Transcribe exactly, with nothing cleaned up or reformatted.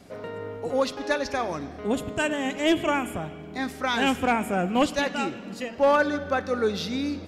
O hospital está onde? O hospital é em França. Em França? Em França. No está hospital... aqui. Polipatologia